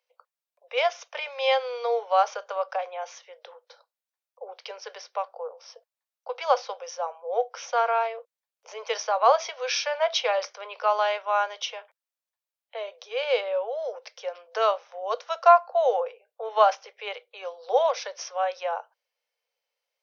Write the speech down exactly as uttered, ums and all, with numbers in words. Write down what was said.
Беспременно у вас этого коня сведут. Уткин забеспокоился. Купил особый замок к сараю. Заинтересовалось и высшее начальство Николая Ивановича. Эге, Уткин, да вот вы какой! У вас теперь и лошадь своя.